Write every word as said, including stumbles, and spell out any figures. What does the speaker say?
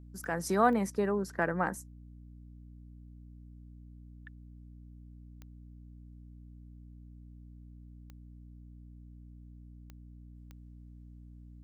sus canciones, quiero buscar más.